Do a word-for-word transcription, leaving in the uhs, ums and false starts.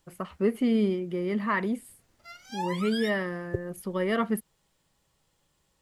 صاحبتي جايلها عريس وهي صغيرة في السن.